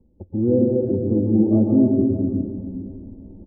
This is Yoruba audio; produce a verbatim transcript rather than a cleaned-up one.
Àkúrẹ́ Òṣogbo Adó-Èkìtì.